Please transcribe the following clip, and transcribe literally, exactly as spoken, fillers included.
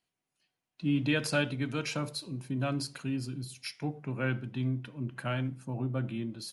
Die derzeitige Wirtschafts- und Finanzkrise ist strukturell bedingt und kein vorübergehendes